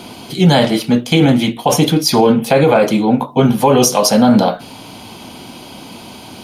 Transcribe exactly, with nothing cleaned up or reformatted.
die inhaltlich mit Themen wie Prostitution, Vergewaltigung und Wollust auseinander.